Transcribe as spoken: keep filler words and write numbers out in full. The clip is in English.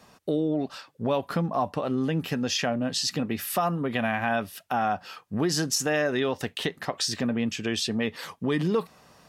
all welcome. I'll put a link in the show notes. It's going to be fun. We're going to have uh, wizards there. The author Kit Cox is going to be introducing me. We're looking